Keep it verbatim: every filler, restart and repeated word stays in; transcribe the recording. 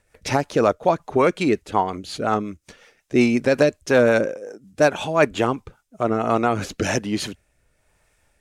spectacular, quite quirky at times. Um, the that that uh, that high jump, I know, I know it's bad use of